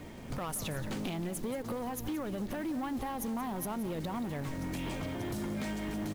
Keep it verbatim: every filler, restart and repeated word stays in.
Froster, and this vehicle has fewer than thirty-one thousand miles on the odometer.